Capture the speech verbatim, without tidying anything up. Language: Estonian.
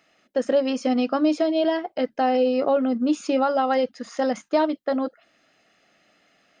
Tas revisjonikomisjonile, et ta ei olnud Nissi vallavalitsus sellest teavitanud.